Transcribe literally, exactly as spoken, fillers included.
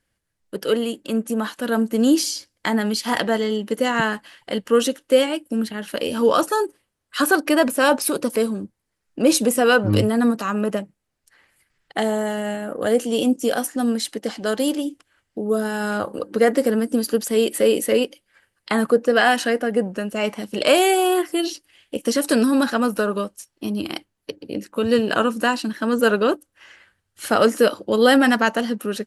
بتقولي انتي ما احترمتنيش، انا مش هقبل البتاع البروجكت بتاعك ومش عارفه ايه. هو اصلا حصل كده بسبب سوء تفاهم، مش بسبب ان مم. انا متعمده. آه وقالت لي انتي اصلا مش بتحضري لي، وبجد كلمتني باسلوب سيء سيء سيء. انا كنت بقى شايطه جدا ساعتها. في الاخر اكتشفت ان هما خمس درجات، يعني كل القرف ده عشان خمس درجات. فقلت والله ما انا بعتلها البروجكت.